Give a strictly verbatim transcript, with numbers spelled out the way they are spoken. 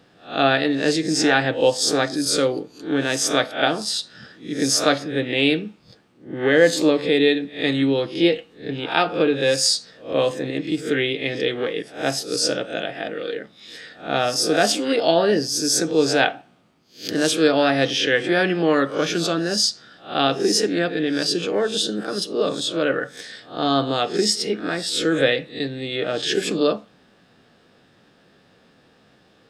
Uh, and as you can see, I have both selected, so when I select bounce, you can select the name, where it's located, and you will get in the output of this both an M P three and a wave. That's the setup that I had earlier. Uh, so that's really all it is. It's as simple as that. And that's really all I had to share. If you have any more questions on this, uh, please hit me up in a message or just in the comments below, just whatever. Um, uh, please take my survey in the uh, description below.